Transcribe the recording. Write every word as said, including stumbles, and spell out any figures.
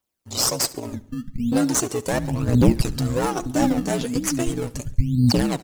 du sens pour nous. Lors de cette étape, on va donc devoir davantage expérimenter. Cela va